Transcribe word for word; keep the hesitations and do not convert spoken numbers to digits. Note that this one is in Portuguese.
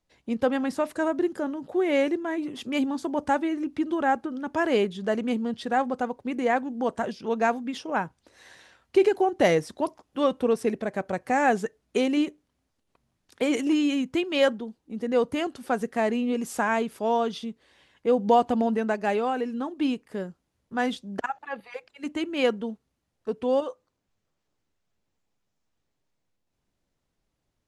Então minha mãe só ficava brincando com ele, mas minha irmã só botava ele pendurado na parede. Dali minha irmã tirava, botava comida e água e botava, jogava o bicho lá. O que que acontece? Quando eu trouxe ele pra cá pra casa, ele ele tem medo, entendeu? Eu tento fazer carinho, ele sai, foge. Eu boto a mão dentro da gaiola, ele não bica, mas dá pra ver que ele tem medo. Eu tô